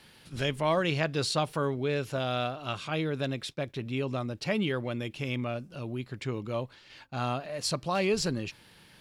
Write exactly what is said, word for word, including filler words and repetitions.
They've already had to suffer with uh, a higher than expected yield on the ten-year when they came a, a week or two ago. Uh, supply is an issue.